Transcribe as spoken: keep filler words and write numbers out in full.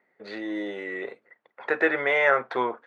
de entretenimento,